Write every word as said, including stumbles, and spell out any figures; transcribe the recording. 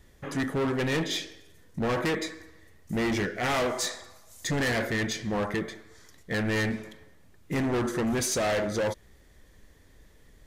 three quarter of an inch, mark it, measure out two and a half inch, mark it, and then inward from this side is also